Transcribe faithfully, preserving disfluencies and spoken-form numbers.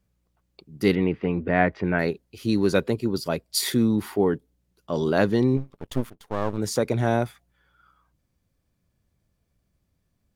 did anything bad tonight. He was, I think he was like two for eleven or two for twelve in the second half.